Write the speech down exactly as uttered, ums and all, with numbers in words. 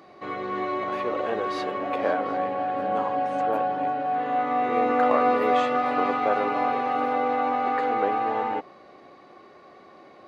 I feel innocent, caring, non-threatening, reincarnation for a better life, becoming one.